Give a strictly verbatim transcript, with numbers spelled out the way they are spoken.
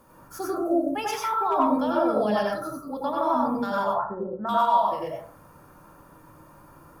คือกูไม่ชอบรอมึงก็รู้แล้วก็คือกูต้องรอมึงตลอดนอกเลย